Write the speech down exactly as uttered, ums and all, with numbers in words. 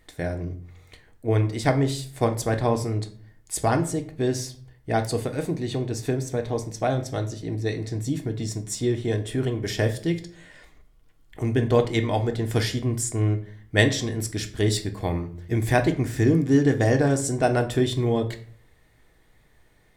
werden. Und ich habe mich von zwanzig zwanzig bis ja, zur Veröffentlichung des Films zweitausendzweiundzwanzig eben sehr intensiv mit diesem Ziel hier in Thüringen beschäftigt und bin dort eben auch mit den verschiedensten Menschen ins Gespräch gekommen. Im fertigen Film Wilde Wälder sind dann natürlich nur